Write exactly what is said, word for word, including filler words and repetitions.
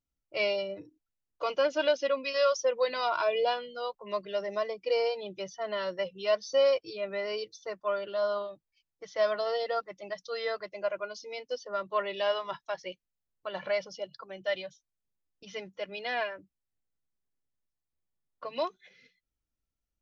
Eh, con tan solo hacer un video, ser bueno hablando, como que los demás le creen y empiezan a desviarse y en vez de irse por el lado que sea verdadero, que tenga estudio, que tenga reconocimiento, se van por el lado más fácil, con las redes sociales, comentarios. Y se termina, ¿cómo?